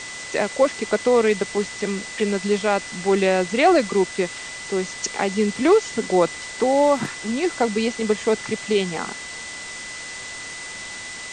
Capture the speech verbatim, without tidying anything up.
Кошки, которые, допустим, принадлежат более зрелой группе, то есть один плюс год, то у них как бы есть небольшое открепление.